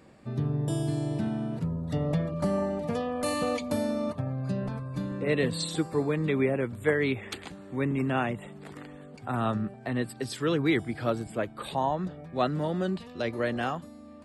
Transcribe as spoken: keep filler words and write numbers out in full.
It is super windy. We had a very windy night. Um, and it's, it's really weird because it's like calm one moment, like right now,